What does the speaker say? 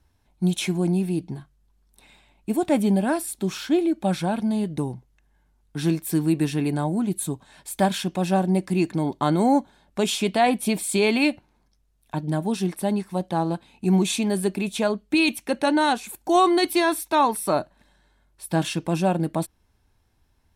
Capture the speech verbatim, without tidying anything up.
Ничего не видно. И вот один раз тушили пожарные дом. Жильцы выбежали на улицу, старший пожарный крикнул: «А ну, посчитайте, все ли?» Одного жильца не хватало, и мужчина закричал: «Петька-то наш в комнате остался!» Старший пожарный пос...